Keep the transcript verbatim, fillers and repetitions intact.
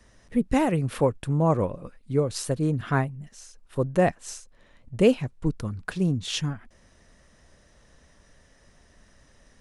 Preparing for tomorrow, your serene highness, for this, they have put on clean shirt.